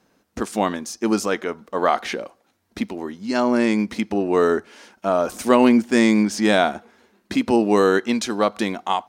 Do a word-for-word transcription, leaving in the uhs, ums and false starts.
performance, it was like a, a rock show. People were yelling. People were uh, throwing things. Yeah. People were interrupting op